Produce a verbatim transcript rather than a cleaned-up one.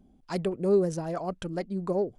I don't know as I ought to let you go.